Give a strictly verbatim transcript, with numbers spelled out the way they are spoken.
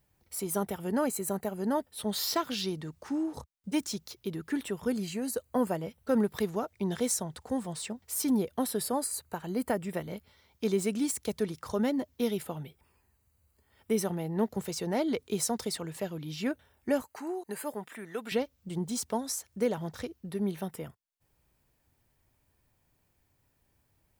Ces intervenants et ces intervenantes sont chargés de cours d'éthique et de culture religieuse en Valais, comme le prévoit une récente convention signée en ce sens par l'État du Valais et les églises catholiques romaines et réformées. Désormais non confessionnels et centrés sur le fait religieux, leurs cours ne feront plus l'objet d'une dispense dès la rentrée deux mille vingt et un.